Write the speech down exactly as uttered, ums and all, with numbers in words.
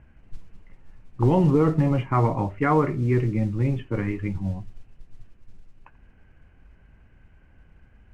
Guon wurknimmers hawwe al fjouwer jier gjin loonsferheging hân.